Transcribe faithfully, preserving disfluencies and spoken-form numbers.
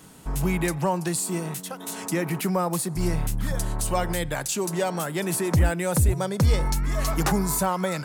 We the run this year. Yeah, you chuma was a beer. Swag net that show be a man. You say, Diana, say, Mammy, beer. You couldn't summon